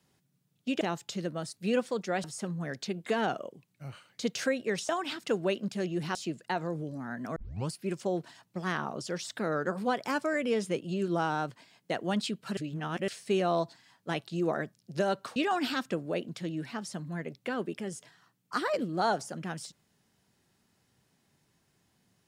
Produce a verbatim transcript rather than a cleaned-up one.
You yourself to the most beautiful dress somewhere to go, Ugh. to treat yourself. Don't have to wait until you have you've ever worn or most beautiful blouse or skirt or whatever it is that you love, that once you put it, you not feel like you are the, you don't have to wait until you have somewhere to go, because I love sometimes